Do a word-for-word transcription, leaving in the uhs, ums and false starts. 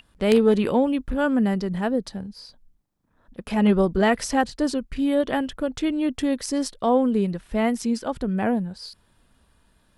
They were the only permanent inhabitants. The cannibal blacks had disappeared and continued to exist only in the fancies of the mariners.